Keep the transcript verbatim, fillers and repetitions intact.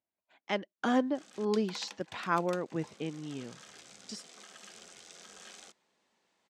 and unleash the power within you. Just